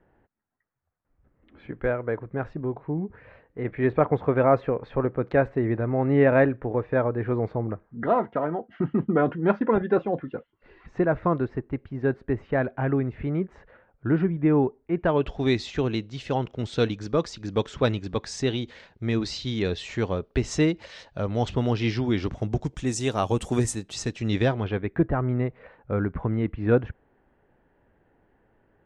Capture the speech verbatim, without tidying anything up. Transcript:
Super, bah écoute, merci beaucoup. Et puis j'espère qu'on se reverra sur, sur le podcast et évidemment en I R L pour refaire des choses ensemble. Grave, carrément. Bah, en tout- merci pour l'invitation en tout cas. C'est la fin de cet épisode spécial Halo Infinite. Le jeu vidéo est à retrouver sur les différentes consoles Xbox, Xbox One, Xbox Series, mais aussi euh, sur euh, P C. Euh, moi en ce moment j'y joue et je prends beaucoup de plaisir à retrouver cet, cet univers. Moi j'avais que terminé euh, le premier épisode.